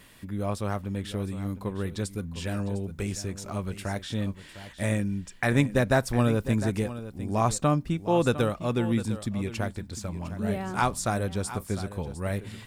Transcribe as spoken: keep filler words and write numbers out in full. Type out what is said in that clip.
You also have to make sure that you incorporate just the general basics of attraction. And I think that that's one of the things that get lost on people, that there are other reasons to be attracted to someone, right? Yeah. Outside of just the physical, right?